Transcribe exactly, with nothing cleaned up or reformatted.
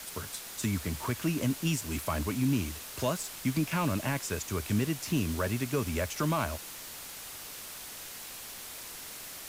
experts, so you can quickly and easily find what you need. Plus, you can count on access to a committed team ready to go the extra mile